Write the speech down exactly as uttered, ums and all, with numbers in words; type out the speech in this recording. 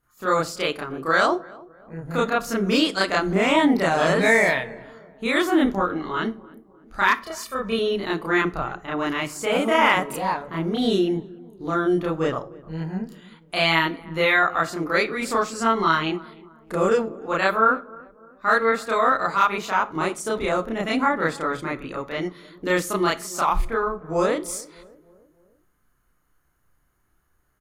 throw a steak on the grill, mm-hmm. cook up some meat like a man does. A man. Here's an important one. Practice for being a grandpa. And when I say oh, that, yeah. I mean learn to whittle. Mm-hmm. And there are some great resources online. Go to whatever hardware store or hobby shop might still be open. I think hardware stores might be open. There's some like softer woods.